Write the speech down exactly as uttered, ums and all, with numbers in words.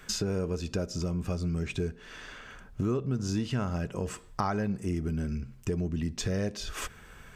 Das, was ich da zusammenfassen möchte, wird mit Sicherheit auf allen Ebenen der Mobilität